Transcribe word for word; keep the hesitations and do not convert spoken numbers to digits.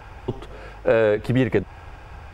كبير جدا.